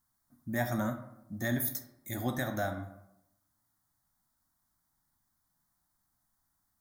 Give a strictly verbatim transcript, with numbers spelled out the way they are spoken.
Berlin, Delft et Rotterdam.